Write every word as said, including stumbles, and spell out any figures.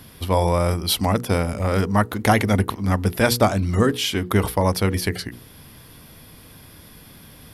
Dat is wel uh, smart. Uh, uh, maar kijken naar, de, naar Bethesda en merch, uh, kun je gevallen uit zo die sexy.